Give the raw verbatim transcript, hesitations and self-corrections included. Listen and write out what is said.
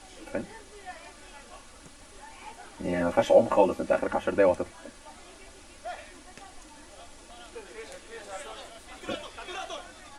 فاهم يعني ما فيهاش عمق خالص، انت اخرك عشر دقايق وهتطلع.